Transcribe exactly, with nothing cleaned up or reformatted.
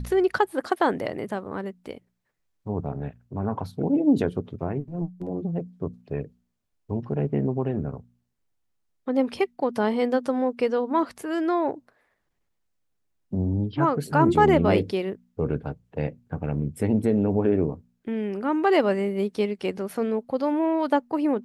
普通に火山、火山だよね、多分あれって。そうだね。まあなんかそういう意味じゃちょっとダイヤモンドヘッドって、どんくらいで登れるんだろまあでも結構大変だと思うけど、まあ普通の、う。まあ頑張ればいける。にひゃくさんじゅうにメートルだって。だからもう全然登れるわ。うん、頑張れば全然いけるけど、その子供を抱っこ紐